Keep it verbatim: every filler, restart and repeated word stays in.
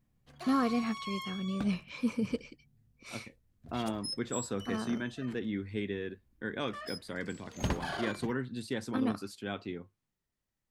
No, I didn't have to read that one either. Okay. Um, which also, okay, uh, so you mentioned that you hated, or, oh, I'm sorry, I've been talking for a while. Yeah, so what are just, yeah, some oh, other no. ones that stood out to you?